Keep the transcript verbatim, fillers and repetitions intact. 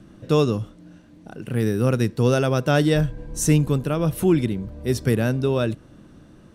Todo, alrededor de toda la batalla, se encontraba Fulgrim esperando al